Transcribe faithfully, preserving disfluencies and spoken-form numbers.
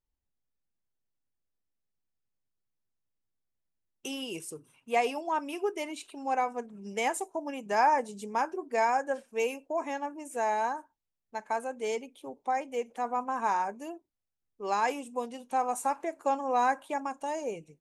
Isso. E aí um amigo deles que morava nessa comunidade, de madrugada, veio correndo avisar na casa dele que o pai dele estava amarrado lá e os bandidos estavam sapecando lá que ia matar ele.